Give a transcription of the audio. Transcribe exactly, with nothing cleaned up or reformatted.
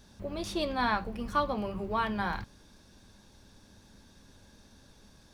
กูไม่ชินอ่ะกูกินข้าวกับมึงทุกวันอ่ะ